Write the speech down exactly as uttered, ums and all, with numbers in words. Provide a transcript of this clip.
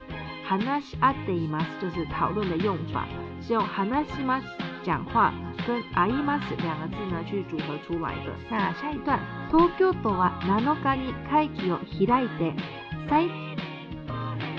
話し合っています就是讨论的用法，是用話します讲话跟会います两个字呢去组合出来的。那下一段，東京都はなのかに会議を開いて再